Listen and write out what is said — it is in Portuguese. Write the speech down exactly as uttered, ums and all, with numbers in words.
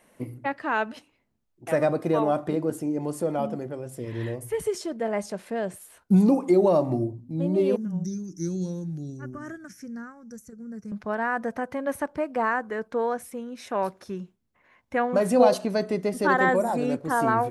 que acabe. Você É muito acaba criando um bom. apego, assim, emocional também pela série, né? Você assistiu The Last of Us? No, eu amo. Meu Menino, Deus, eu amo. agora no final da segunda temporada tá tendo essa pegada. Eu tô assim em choque. Tem um, Mas eu acho que vai ter um terceira temporada, não é parasita lá, possível.